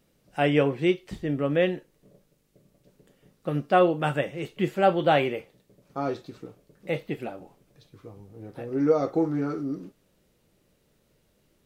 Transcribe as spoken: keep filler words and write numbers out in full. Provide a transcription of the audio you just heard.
ha llegit simplement contau, más bé, estiflavo d'aire. Ah, estifla. Estiflavo. Estiflavo. Eh. A come